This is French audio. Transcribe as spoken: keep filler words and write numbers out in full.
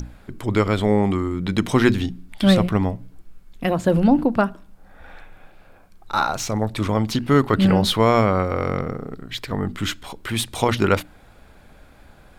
pour des raisons de, de, de projet de vie, tout oui. simplement. Alors, ça vous manque ou pas ? Ah, ça manque toujours un petit peu, quoi qu'il mmh. en soit. Euh, j'étais quand même plus, plus proche de la